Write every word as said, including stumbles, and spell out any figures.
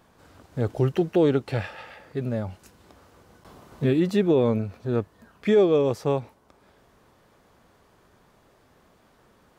예, 굴뚝도 이렇게 있네요. 예, 이 집은 비어서